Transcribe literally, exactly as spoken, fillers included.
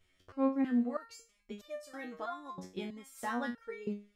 program works. The kids are involved in this salad creation